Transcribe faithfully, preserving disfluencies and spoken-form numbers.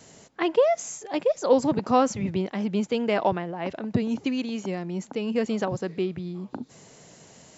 I guess I guess also because we've been I've been staying there all my life. I'm twenty three this year. I've been staying here since I was a baby.